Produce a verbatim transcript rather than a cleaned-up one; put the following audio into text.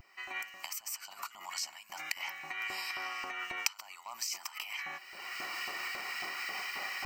優しさから来るものじゃないんだって。ただ弱虫なだけ。